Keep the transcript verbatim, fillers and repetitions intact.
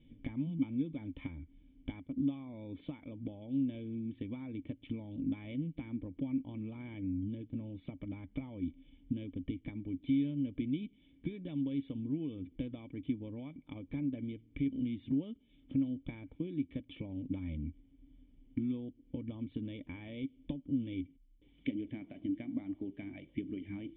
cắm bàn lướt bàn thả cả bắt đầu xạ là bóng nơi sẽ va lịch khất lòng đánh tamប្រព័ន្ធ online នៅក្នុងសប្តាហ៍ក្រោយនៅប្រទេសកម្ពុជានៅពេលនេះគឺដើម្បីសម្រួលទៅដល់ប្រជាពលរដ្ឋឲ្យកាន់តែមានភាពងាយស្រួលក្នុងការធ្វើលិខិតឆ្លងដែនលោកឧត្តមសេនីយ៍ឯកតុបនេតកញ្ញាថាតចិនកម្មបានគោលការណ៍ឯកភាពរួចហើយ